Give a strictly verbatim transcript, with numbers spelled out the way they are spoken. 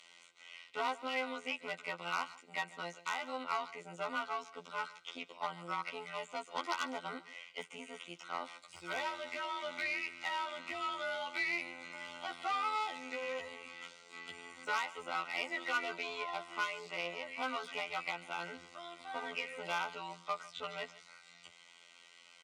Du hast neue Musik mitgebracht, ein ganz neues Album auch diesen Sommer rausgebracht. Keep on Rocking heißt das. Unter anderem ist dieses Lied drauf. It's ever gonna be, ever gonna be a fine day. So heißt es auch. Ain't it gonna be a fine day? Hören wir uns gleich auch ganz an. Worum geht's denn da? Du rockst schon mit.